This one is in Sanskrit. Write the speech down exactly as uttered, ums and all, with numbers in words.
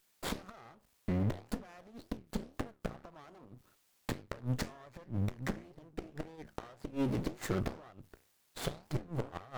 सः बेच्वारि इत्यत्र तापमानं पञ्चाशत् डिग्री सेण्टिग्रेड् आसीत् इति श्रुतवान्। सत्यं वा?